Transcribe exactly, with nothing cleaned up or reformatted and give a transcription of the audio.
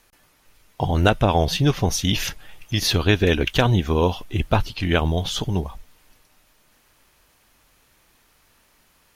En apparence inoffensif, il se révèle carnivore et particulièrement sournois.